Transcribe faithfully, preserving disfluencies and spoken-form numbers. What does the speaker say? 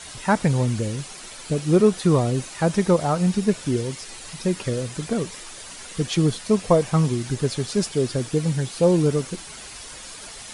It happened one day that Little Two-Eyes had to go out into the fields to take care of the goat, but she was still quite hungry because her sisters had given her so little to